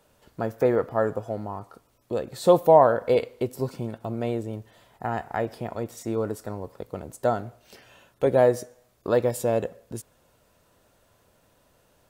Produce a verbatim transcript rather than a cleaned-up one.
my favorite part of the whole mock. Like, so far, it, it's looking amazing, and I, I can't wait to see what it's going to look like when it's done. But guys, like I said, this